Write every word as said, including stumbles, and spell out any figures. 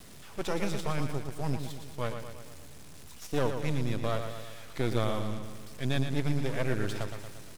which I guess is fine for performance, but still pain in the butt, because, um, and then even the editors have